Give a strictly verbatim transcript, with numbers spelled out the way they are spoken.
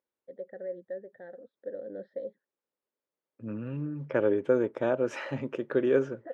de carreritas de carros, pero no sé. Mm, carreritas de carros, qué curioso.